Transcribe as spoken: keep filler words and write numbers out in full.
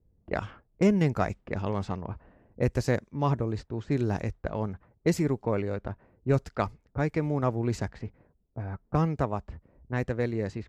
Ja ennen kaikkea haluan sanoa, että se mahdollistuu sillä, että on esirukoilijoita, jotka kaiken muun avun lisäksi kantavat näitä veljejä, siis